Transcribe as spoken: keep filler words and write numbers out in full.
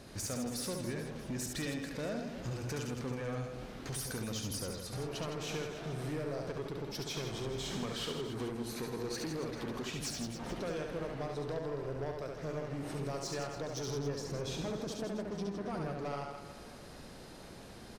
Samo w sobie jest piękne, ale też wypełnia pustkę w naszym sercu. Włączamy się w wiele tego typu przedsięwzięć. Marszałek województwa podlaskiego Artur Kosicki. Tutaj akurat bardzo dobrą robotę robi Fundacja Dobrze, że jesteś, ale też pewne podziękowania dla